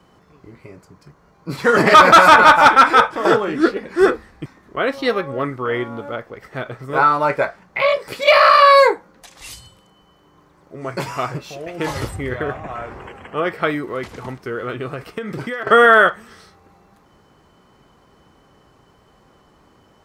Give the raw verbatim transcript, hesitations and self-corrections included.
You're handsome too. You're handsome. Holy shit. Why does she have like one braid in the back like that? That... I don't like that. And pure! Oh my gosh. Oh impure. My God. I like how you like humped her and then you're like, impure!